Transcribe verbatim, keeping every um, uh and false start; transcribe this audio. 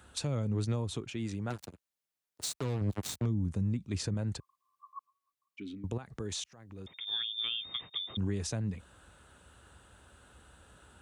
turn was no such easy matter. The stones were smooth and neatly cemented, and blackberry stragglers reascending.